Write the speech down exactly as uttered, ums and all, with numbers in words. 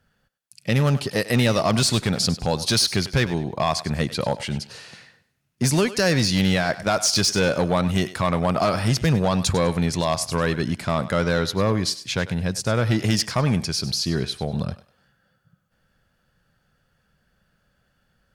Anyone, any other? I'm just looking at some pods just because people asking heaps of options. Is Luke Davies-Uniacke, that's just a, a one-hit kind of one. Oh, he's been one twelve in his last three, but you can't go there as well. You're shaking your head, Stato. He, he's coming into some serious form, though.